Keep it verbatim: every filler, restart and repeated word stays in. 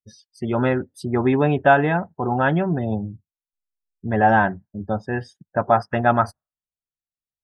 Si yo me, si yo vivo en Italia por un año, me, me la dan. Entonces, capaz tenga más